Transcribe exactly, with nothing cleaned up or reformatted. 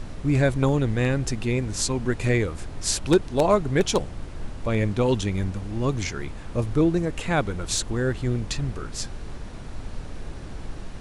We have known a man to gain the sobriquet of Split Log Mitchell by indulging in the luxury of building a cabin of square-hewn timbers.